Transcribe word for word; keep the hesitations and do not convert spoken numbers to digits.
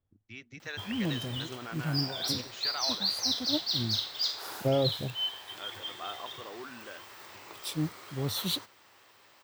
دي دي ثلاث ميكانيزم لازم انا انا في الشارع اقعد اه صح افضل اقول بص